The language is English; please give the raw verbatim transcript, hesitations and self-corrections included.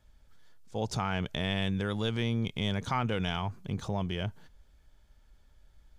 full time, and they're living in a condo now in Colombia.